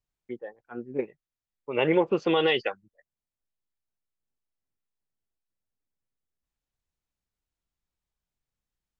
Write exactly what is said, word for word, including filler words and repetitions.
みたいな感じでね、もう何も進まないじゃん、みたい